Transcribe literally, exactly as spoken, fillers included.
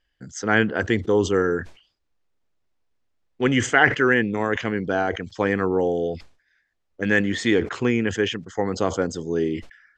And I, I think those are, when you factor in Nora coming back and playing a role, and then you see a clean, efficient performance offensively,